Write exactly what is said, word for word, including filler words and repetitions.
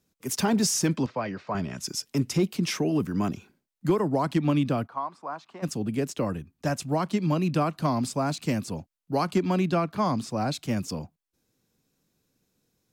It's time to simplify your finances and take control of your money. Go to rocketmoney.com slash cancel to get started. That's rocketmoney.com slash cancel. rocketmoney.com slash cancel.